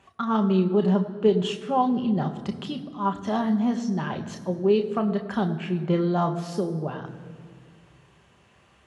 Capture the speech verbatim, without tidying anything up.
army would have been strong enough to keep Arthur and his knights away from the country they loved so well.